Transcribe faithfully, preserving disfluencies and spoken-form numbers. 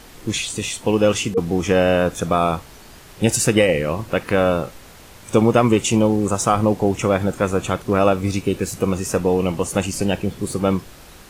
už jsi spolu delší dobu, že třeba něco se děje, jo, tak k tomu tam většinou zasáhnou koučové hnedka z začátku, hele, vyříkejte si to mezi sebou, nebo snaží se nějakým způsobem